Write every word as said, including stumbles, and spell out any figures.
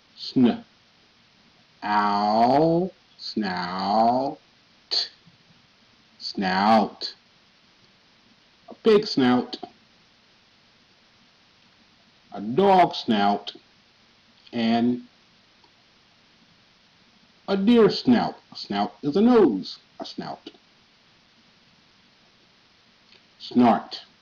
sn, owl, snout, snout, a pig snout, a dog snout, and a deer snout. A snout is a nose, a snout. Snort,